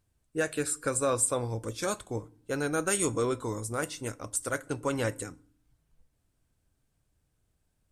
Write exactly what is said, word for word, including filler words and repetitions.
Як я сказав з самого початку, я не надаю великого значення абстрактним поняттям.